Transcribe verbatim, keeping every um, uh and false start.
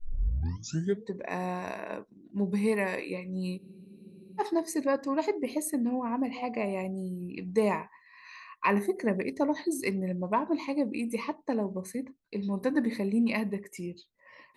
بتبقى مبهرة يعني، في نفس الوقت والواحد بيحس إن هو عمل حاجة يعني إبداع. على فكرة بقيت ألاحظ إن لمّا باعمل حاجة بإيدي حتى لو بسيطة، الموضوع ده بيخلّيني أهدى كتير.